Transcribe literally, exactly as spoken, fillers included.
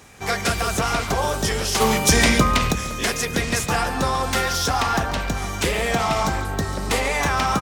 Когда-то захочешь уйти, я тебе не стану мешать. Yeah, yeah.